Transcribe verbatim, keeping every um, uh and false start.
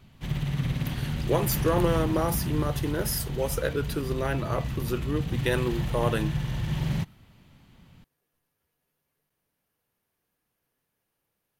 Once drummer Marcy Martinez was added to the line-up, the group began recording.